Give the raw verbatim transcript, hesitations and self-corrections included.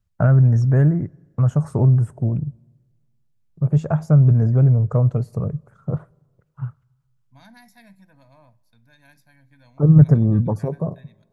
انا بالنسبه لي انا شخص اولد سكول. مفيش احسن بالنسبه لي من كاونتر سترايك. ما انا عايز حاجه كده بقى، اه صدقني عايز حاجه كده، وممكن قمه ابقى اكلمك في حاجات البساطه. تاني بقى.